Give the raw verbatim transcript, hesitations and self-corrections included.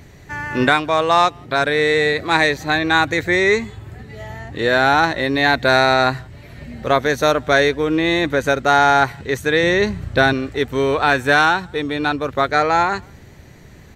Endang Polok dari Mahesina T V. Ya, ini ada Profesor Baikuni beserta istri dan Ibu Aza, pimpinan Purbakala.